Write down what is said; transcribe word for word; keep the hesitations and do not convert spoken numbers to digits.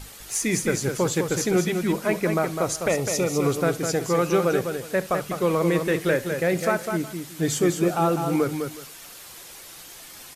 Sì, se forse persino di più, anche Martha Spencer, nonostante sia ancora giovane, è particolarmente eclettica. Infatti nei suoi due album